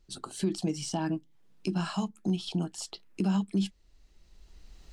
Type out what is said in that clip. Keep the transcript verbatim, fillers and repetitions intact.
so gefühlsmäßig sagen, überhaupt nicht nutzt, überhaupt nicht